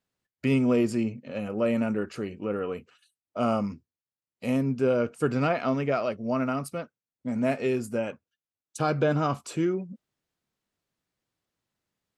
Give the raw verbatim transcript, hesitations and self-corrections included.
being lazy, uh, laying under a tree, literally. Um, and uh, for tonight, I only got like one announcement, and that is that Todd Benhoff two